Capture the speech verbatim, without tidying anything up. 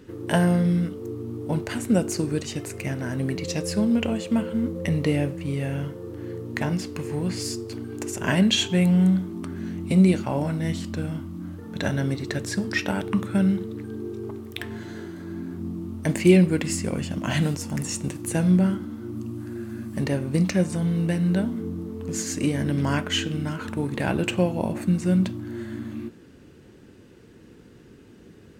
Ähm, und passend dazu würde ich jetzt gerne eine Meditation mit euch machen, in der wir ganz bewusst das Einschwingen in die Rauhnächte mit einer Meditation starten können. Empfehlen würde ich sie euch am einundzwanzigsten Dezember in der Wintersonnenwende. Das ist eher eine magische Nacht, wo wieder alle Tore offen sind.